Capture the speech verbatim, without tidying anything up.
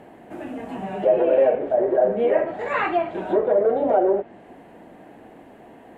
मेरा पुत्र आ गया, वो तो हमें नहीं मालूम।